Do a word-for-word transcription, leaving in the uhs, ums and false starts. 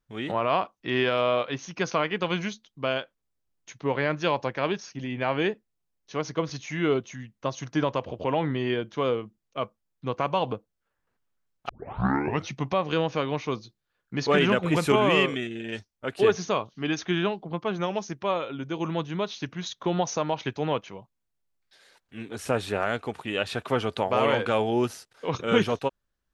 Oui. Voilà. Et, euh, et s'il casse la raquette, en fait, juste, bah, tu peux rien dire en tant qu'arbitre parce qu'il est énervé. Tu vois, c'est comme si tu, euh, tu t'insultais dans ta propre langue, mais, euh, tu vois, euh, à- dans ta barbe. En fait, tu peux pas vraiment faire grand-chose. Mais ce que Ouais, les il gens a pris comprennent sur lui, pas, mais ok. ouais, c'est ça. Mais les- ce que les gens comprennent pas, généralement, c'est pas le déroulement du match, c'est plus comment ça marche les tournois, tu vois. Hmm, Ça, j'ai rien compris. À chaque fois, j'entends Bah Roland ouais. Garros, euh, Oui. j'entends.